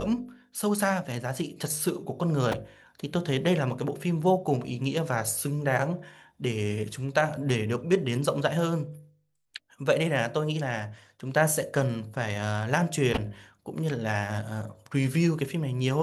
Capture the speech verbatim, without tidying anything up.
sâu xa về giá trị thật sự của con người, thì tôi thấy đây là một cái bộ phim vô cùng ý nghĩa và xứng đáng để chúng ta để được biết đến rộng rãi hơn. Vậy nên là tôi nghĩ là chúng ta sẽ cần phải ờ, lan truyền cũng như là ờ, review cái phim này nhiều